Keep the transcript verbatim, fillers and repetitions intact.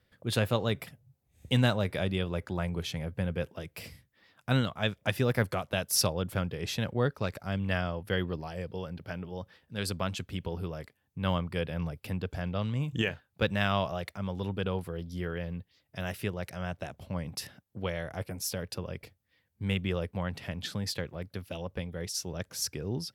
which I felt like in that like idea of like languishing, I've been a bit like, I don't know. I I feel like I've got that solid foundation at work. Like I'm now very reliable and dependable. And there's a bunch of people who like know I'm good and like can depend on me. Yeah. But now like I'm a little bit over a year in, and I feel like I'm at that point where I can start to like maybe like more intentionally start like developing very select skills